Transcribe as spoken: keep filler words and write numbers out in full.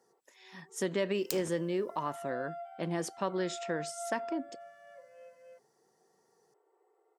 So Debbie is a new author and has published her second